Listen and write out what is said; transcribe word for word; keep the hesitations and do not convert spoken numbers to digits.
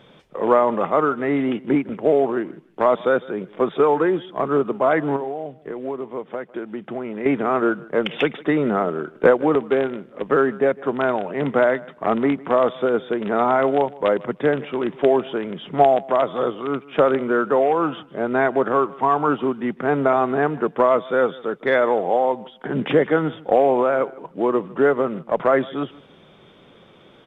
around one hundred eighty meat and poultry processing facilities. Under the Biden rule, it would have affected between eight hundred and sixteen hundred. That would have been a very detrimental impact on meat processing in Iowa by potentially forcing small processors shutting their doors, and that would hurt farmers who depend on them to process their cattle, hogs, and chickens. All of that would have driven up prices.